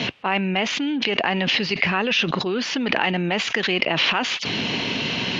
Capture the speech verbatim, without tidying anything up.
Beim Messen wird eine physikalische Größe mit einem Messgerät erfasst.